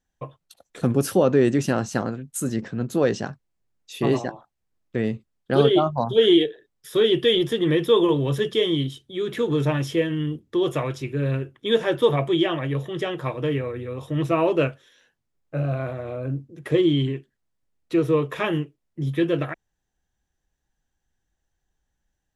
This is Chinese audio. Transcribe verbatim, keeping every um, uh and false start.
很不错，对，就想想自己可能做一下，学一下，啊，对，然后刚所以好，所以所以对于自己没做过的，我是建议 YouTube 上先多找几个，因为它的做法不一样嘛，有烘箱烤的，有有红烧的，呃，可以就是说看你觉得哪